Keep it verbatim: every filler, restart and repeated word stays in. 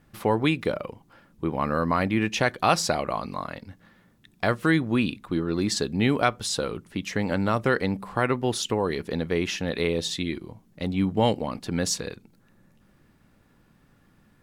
Before we go, we want to remind you to check us out online. Every week, we release a new episode featuring another incredible story of innovation at A S U, and you won't want to miss it.